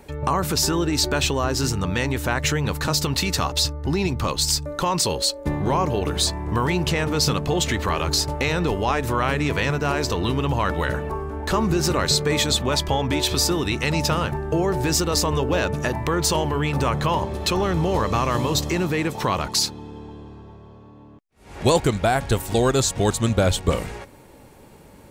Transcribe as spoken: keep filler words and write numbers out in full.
Our facility specializes in the manufacturing of custom T-tops, leaning posts, consoles, rod holders, marine canvas and upholstery products, and a wide variety of anodized aluminum hardware. Come visit our spacious West Palm Beach facility anytime, or visit us on the web at birdsall marine dot com to learn more about our most innovative products. Welcome back to Florida Sportsman Best Boat.